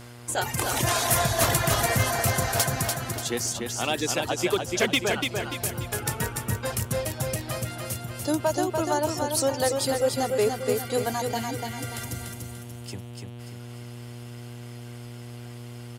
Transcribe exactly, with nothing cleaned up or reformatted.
खाना जैसे हाथी को चड्डी पे। तुम्हें पता है ऊपर वाला खूबसूरत लड़कियों को इतना बेवकूफ क्यों बनाता है?